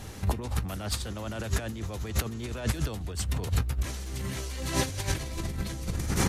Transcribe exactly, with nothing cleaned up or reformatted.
Guru manasa nawan arakan iba ito ni Radio Don Bosco.